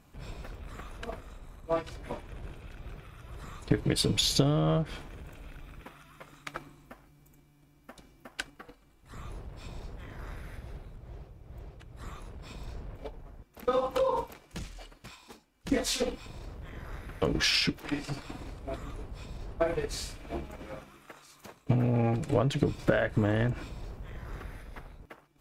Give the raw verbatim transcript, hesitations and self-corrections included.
Give me some stuff. Oh shoot. Um, want to go back, man.